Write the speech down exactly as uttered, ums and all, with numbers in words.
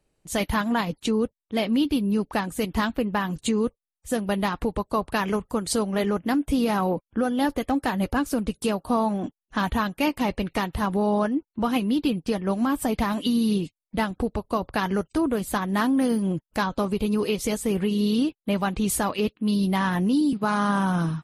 ใส่ทั้งหลายจุดและมีดินยุบกลางเส้นทางเป็นบางจุดซึ่งบรรดาผู้ประกอบการรถขนส่งและรถน้ำเที่ยวล้วนแล้วแต่ต้องการให้ภาคส่วนที่เกี่ยวข้องหาทางแก้ไขเป็นการถาวรบ่ให้มีดินเจือนลงมาใส่ทางอีกดังผู้ประกอบการรถตู้โดยสารนางหนึ่งกล่าวต่อวิทยุเอเชียเสรีในวันที่ยี่สิบเอ็ดมีนาคมนี้ว่า